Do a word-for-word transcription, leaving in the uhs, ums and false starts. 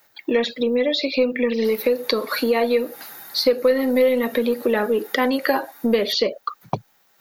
Los primeros ejemplos del efecto giallo se pueden ver en la película británica "Berserk".